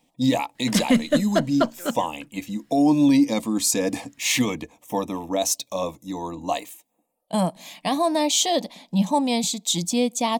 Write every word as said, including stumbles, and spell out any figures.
Yeah, exactly. You would be fine if you only ever said should for the rest of your life. 嗯，然后呢 should 你后面是直接加